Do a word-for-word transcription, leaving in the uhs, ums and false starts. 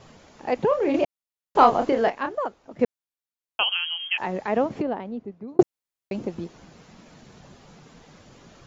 I don't really talk about it. Like I'm not okay. I I don't feel like I need to do something to be